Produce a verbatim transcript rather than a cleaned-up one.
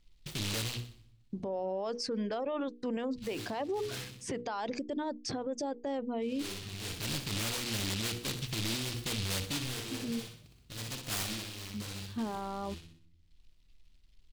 बहुत सुंदर। और तूने उस देखा है वो सितार कितना अच्छा बजाता है भाई। हाँ